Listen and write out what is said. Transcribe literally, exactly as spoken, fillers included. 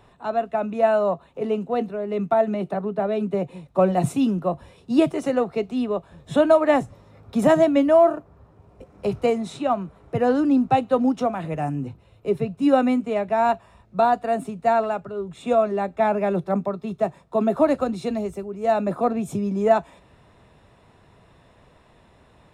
haber cambiado el encuentro del empalme de esta Ruta veinte con la cinco. Y este es el objetivo. Son obras quizás de menor extensión, pero de un impacto mucho más grande. Efectivamente, acá va a transitar la producción, la carga, los transportistas con mejores condiciones de seguridad, mejor visibilidad.